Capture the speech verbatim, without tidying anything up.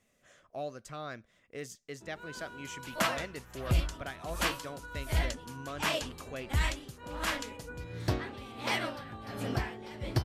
all the time is is definitely something you should be commended for, but I also don't think that money equates